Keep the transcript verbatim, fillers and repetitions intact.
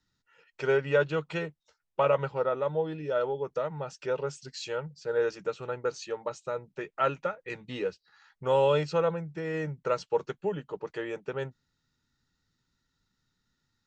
Creería yo que para mejorar la movilidad de Bogotá, más que restricción, se necesita es una inversión bastante alta en vías. No es solamente en transporte público, porque evidentemente